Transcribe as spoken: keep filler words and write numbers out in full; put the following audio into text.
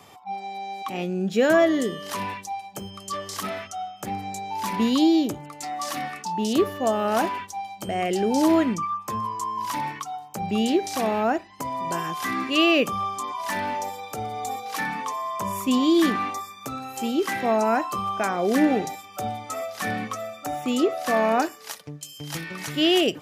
Angel. B. B for balloon. B for basket. C. C for cow. C for cake.